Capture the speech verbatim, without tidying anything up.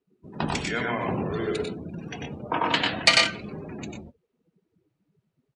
Yeah, man.